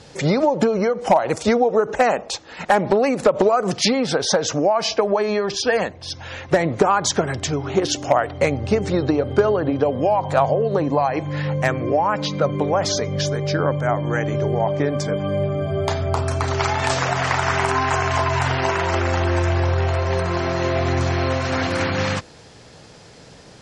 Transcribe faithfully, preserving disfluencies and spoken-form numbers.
If you will do your part, if you will repent and believe the blood of Jesus has washed away your sins, then God's going to do His part and give you the ability to walk a holy life and watch the blessings that you're about ready to walk into.